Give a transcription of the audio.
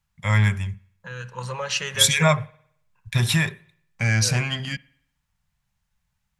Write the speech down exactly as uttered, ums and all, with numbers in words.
Öyle diyeyim. Evet, o zaman şeyden Hüseyin şöyle. abi, peki e, senin Evet. ilgi